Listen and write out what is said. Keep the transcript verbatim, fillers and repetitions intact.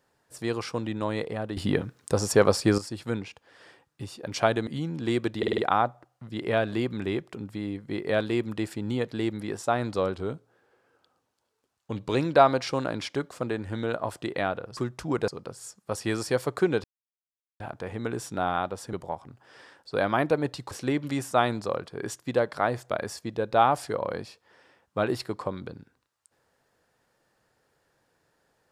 Es wäre schon die neue Erde hier. Das ist ja, was Jesus sich wünscht. Ich entscheide ihn, lebe die Art, wie er Leben lebt und wie, wie er Leben definiert, Leben, wie es sein sollte, und bringe damit schon ein Stück von dem Himmel auf die Erde. Kultur, das, das, was Jesus ja verkündet hat. Der Himmel ist nah, das Himmel gebrochen. So, er meint damit, das Leben, wie es sein sollte, ist wieder greifbar, ist wieder da für euch, weil ich gekommen bin.